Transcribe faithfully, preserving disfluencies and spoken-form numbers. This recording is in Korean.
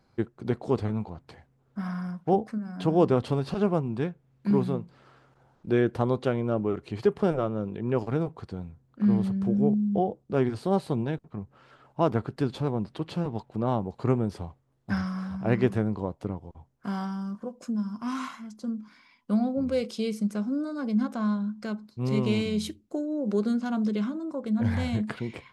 이게 내 거가 되는 것 같아. 아, 어? 저거 그렇구나. 내가 전에 찾아봤는데? 그러고선 음, 내 단어장이나 뭐 이렇게 휴대폰에 나는 입력을 해놓거든. 그러면서 보고, 음, 어? 나 이거 써놨었네? 그럼, 아, 내가 그때도 찾아봤는데 또 찾아봤구나. 뭐 그러면서 어, 알게 아, 되는 것 같더라고. 아, 그렇구나. 아, 좀 영어 음, 공부의 기회 진짜 험난하긴 하다. 그러니까 되게 음. 쉽고 모든 사람들이 하는 거긴 한데 그런 게.